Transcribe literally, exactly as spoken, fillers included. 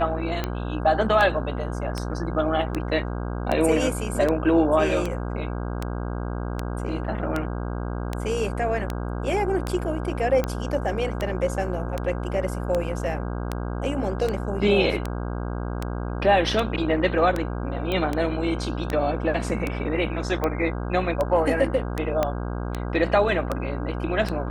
muy bien y cada tanto va a competencias. No sé si alguna vez viste alguna, sí, sí, sí. de algún club o sí. algo. Sí. sí, está re bueno. Sí, está bueno. Y hay algunos chicos, viste, que ahora de chiquitos también están empezando a practicar ese hobby. O sea, hay un montón de hobbies. Sí, eh, claro, yo intenté probar, de, a mí me mandaron muy de chiquito a clases de ajedrez, no sé por qué, no me copó, obviamente, pero, pero está bueno porque estimulas un